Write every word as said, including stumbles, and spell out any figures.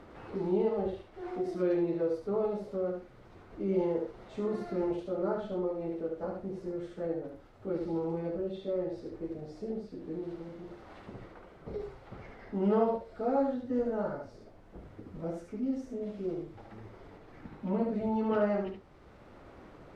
немощь и свое недостоинство, и чувствуем, что наша молитва так несовершенна. Поэтому мы обращаемся к этим всем святым людям. Но каждый раз, в воскресный день, мы принимаем